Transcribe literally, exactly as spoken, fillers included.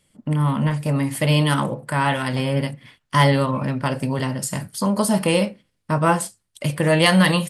No, no es que me freno a buscar o a leer algo en particular. O sea, son cosas que capaz scrolleando en Instagram